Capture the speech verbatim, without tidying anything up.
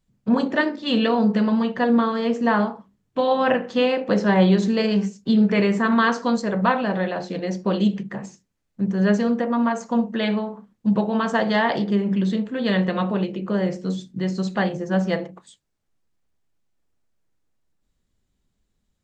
muy tranquilo, un tema muy calmado y aislado, porque pues a ellos les interesa más conservar las relaciones políticas. Entonces hace un tema más complejo, un poco más allá y que incluso influye en el tema político de estos, de estos países asiáticos.